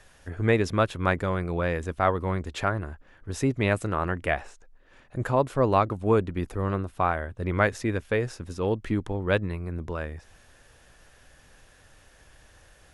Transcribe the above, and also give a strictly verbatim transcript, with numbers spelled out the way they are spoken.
who made as much of my going away as if I were going to China, received me as an honored guest, and called for a log of wood to be thrown on the fire, that he might see the face of his old pupil reddening in the blaze.